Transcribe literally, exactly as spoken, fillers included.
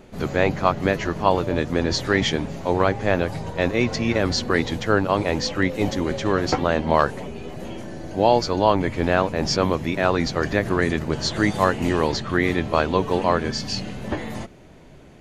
the Bangkok Metropolitan Administration, Orai Panak, an A T M spray to turn Ong Ang Street into a tourist landmark. Walls along the canal and some of the alleys are decorated with street art murals created by local artists.